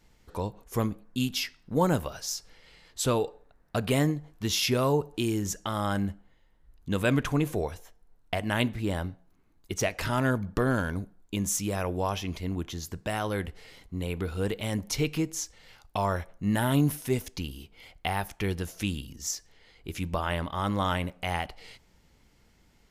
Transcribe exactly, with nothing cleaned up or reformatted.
from each one of us. So again, the show is on November twenty-fourth at nine p.m. It's at Connor Byrne in Seattle, Washington, which is the Ballard neighborhood, and tickets are nine fifty after the fees if you buy them online at